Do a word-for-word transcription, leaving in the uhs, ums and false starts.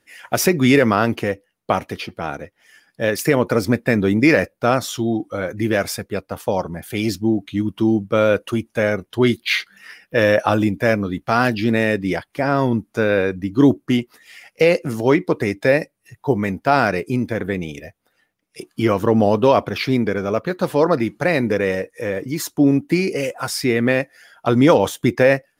a seguire, ma anche partecipare. Eh, stiamo trasmettendo in diretta su eh, diverse piattaforme, Facebook, YouTube, Twitter, Twitch, eh, all'interno di pagine, di account, eh, di gruppi, e voi potete commentare, intervenire. Io avrò modo, a prescindere dalla piattaforma, di prendere eh, gli spunti e assieme al mio ospite